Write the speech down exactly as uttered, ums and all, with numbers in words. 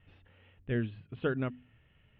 there's a certain number